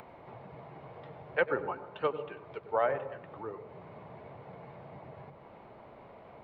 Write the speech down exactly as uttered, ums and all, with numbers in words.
Everyone toasted the bride and groom.